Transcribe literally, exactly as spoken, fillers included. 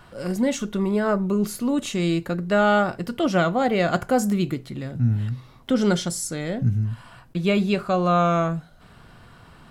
Знаешь, вот у меня был случай, когда... Это тоже авария, отказ двигателя. Mm-hmm. Тоже на шоссе. Mm-hmm. Я ехала